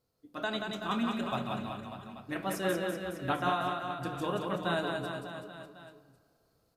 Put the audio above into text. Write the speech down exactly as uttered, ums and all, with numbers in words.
पता नहीं कुछ काम ही नहीं कर पाता। मेरे पास डाटा जब जरूरत पड़ता है